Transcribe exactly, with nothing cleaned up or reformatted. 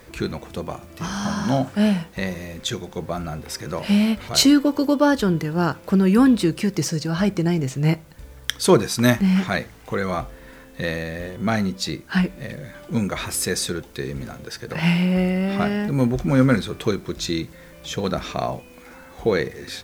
旧の言葉っていう本の、えええー、中国語版なんですけど、えーはい、中国語バージョンではこのよんじゅうきゅうって数字は入ってないんですね。そうですね、ね、はい、これは、えー、毎日、はいえー、運が発生するっていう意味なんですけど、はい、でも僕も読めるんですよ。トイプチショーダハオホエ